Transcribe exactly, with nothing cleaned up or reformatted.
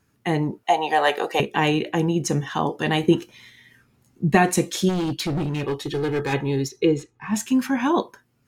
and, and you're like, okay, I, I need some help. And I think that's a key to being able to deliver bad news is asking for help.